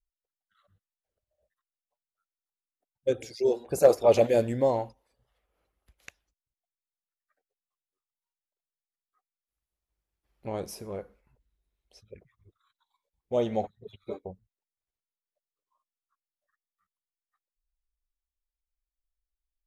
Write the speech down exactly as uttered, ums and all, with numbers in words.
Ouais, toujours. Après, ça restera jamais un humain, hein. Ouais, c'est vrai. C'est vrai. Moi, il manque.